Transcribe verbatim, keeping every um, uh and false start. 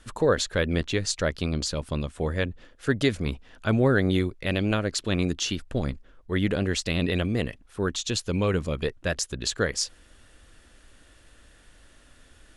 "Of course," cried Mitya, striking himself on the forehead. "Forgive me. I'm worrying you, and am not explaining the chief point, or you'd understand in a minute, for it's just the motive of it that's the disgrace."